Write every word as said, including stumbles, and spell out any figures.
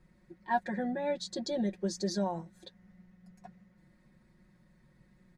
after her marriage to Dimit was dissolved.